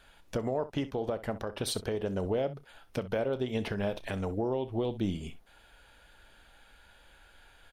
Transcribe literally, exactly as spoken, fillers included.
The more people that can participate in the web, the better the internet and the world will be.